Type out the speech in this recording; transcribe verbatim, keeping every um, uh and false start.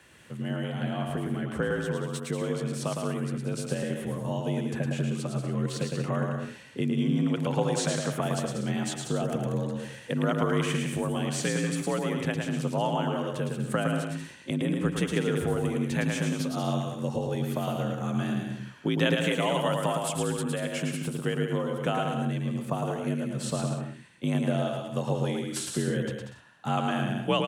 Of Mary, I offer you my prayers, works, joys, and sufferings of this day for all the intentions of your Sacred Heart, in union with the holy sacrifice of the Mass throughout the world, in reparation for my sins, for the intentions of all my relatives and friends, and in particular for the intentions of the Holy Father. Amen. We dedicate all of our thoughts, words, and actions to the greater glory of God, in the name of the Father, and of the Son, and of the Holy Spirit. Amen. Well,